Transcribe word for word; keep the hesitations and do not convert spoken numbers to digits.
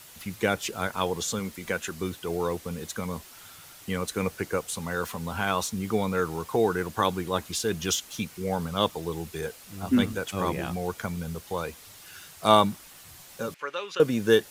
if you've got, I, I would assume if you've got your booth door open, it's going to, you know, it's going to pick up some air from the house, and you go in there to record, it'll probably, like you said, just keep warming up a little bit. Mm-hmm. I think that's probably oh, yeah. more coming into play. Um, uh, for those of you that